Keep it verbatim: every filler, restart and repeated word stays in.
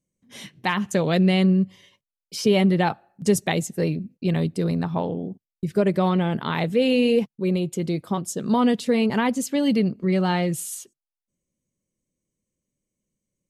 battle. And then she ended up just basically, you know, doing the whole, you've got to go on an I V, we need to do constant monitoring. And I just really didn't realize